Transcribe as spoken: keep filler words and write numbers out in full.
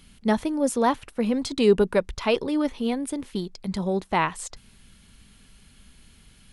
Nothing was left for him to do but grip tightly with hands and feet and to hold fast.